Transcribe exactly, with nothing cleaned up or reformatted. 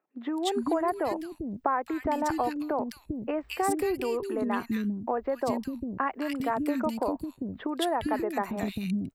ᱡᱩᱣᱟᱹᱱ ᱠᱚᱲᱟ ᱫᱚ ᱯᱟᱨᱴᱤ ᱪᱟᱞᱟᱜ ᱚᱠᱛᱚ ᱮᱥᱠᱟᱨ ᱜᱮᱭ ᱫᱩᱲᱩᱵ ᱞᱮᱱᱟ ᱚᱡᱮ ᱫᱚ ᱟᱡᱨᱮᱱ ᱜᱟᱛᱮ ᱠᱚᱠᱚ ᱪᱷᱩᱰᱟᱹᱨ ᱟᱠᱟᱫᱮ ᱛᱟᱦᱮᱸ ᱾